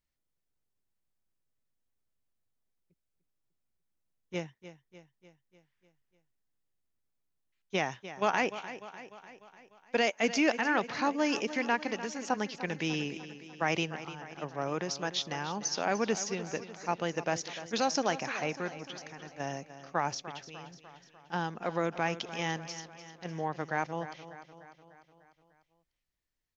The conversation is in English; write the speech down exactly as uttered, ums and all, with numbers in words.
Yeah, yeah, yeah, yeah, yeah, yeah, yeah. Yeah. Yeah. Well, I, well, I, well, I, well, I, well, I, but I, I do, I don't know, probably if you're not going to, it doesn't sound like you're going to be riding on a road as much now. So I would assume that probably the best, there's also like a hybrid, which is kind of a cross between um, a road bike and, and more of a gravel.